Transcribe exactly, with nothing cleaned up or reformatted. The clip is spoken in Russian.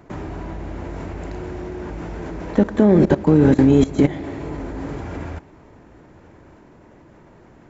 Так кто он такой возмездие?